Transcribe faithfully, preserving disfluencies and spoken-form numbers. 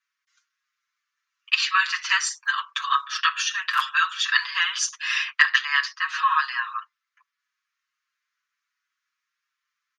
Ich wollte testen, ob du am Stoppschild auch wirklich anhältst, erklärte der Fahrlehrer.